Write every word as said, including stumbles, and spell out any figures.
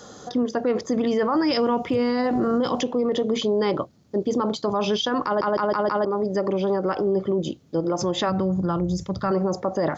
że tak powiem, w cywilizowanej Europie my oczekujemy czegoś innego. Ten pies ma być towarzyszem, ale, ale, ale, ale, ale stanowić zagrożenia dla innych ludzi, do, dla sąsiadów, dla ludzi spotkanych na spacerach.